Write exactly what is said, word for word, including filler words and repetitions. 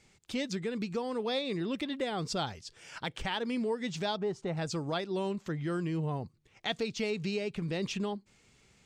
kids are going to be going away and you're looking to downsize, Academy Mortgage Val Vista has a right loan for your new home. F H A, V A, conventional.